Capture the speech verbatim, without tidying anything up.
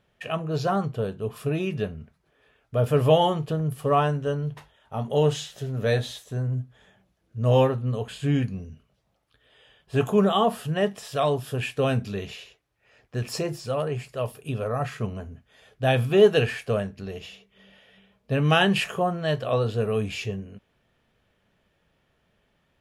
am Gesandtheit och Frieden, bei verwandten Freunden am Osten, Westen, Norden och Süden. Sie kunnen oft nicht selbstverständlich, das setzt sich auf Überraschungen, da widerständlich. Der Mensch kann nicht alles erreichen.